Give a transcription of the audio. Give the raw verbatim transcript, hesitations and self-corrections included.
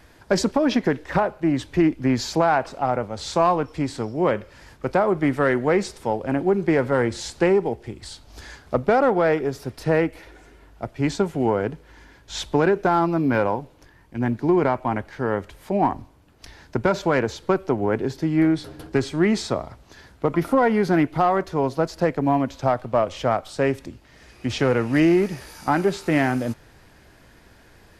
I suppose you could cut these, these slats out of a solid piece of wood, but that would be very wasteful and it wouldn't be a very stable piece. A better way is to take a piece of wood, split it down the middle, and then glue it up on a curved form. The best way to split the wood is to use this resaw. But before I use any power tools, let's take a moment to talk about shop safety. Be sure to read, understand, and